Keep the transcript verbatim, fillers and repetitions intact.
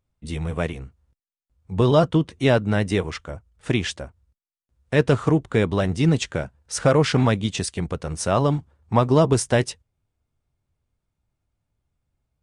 Димы Варин. Была тут и одна девушка, Фришта. Эта хрупкая блондиночка с хорошим магическим потенциалом могла бы стать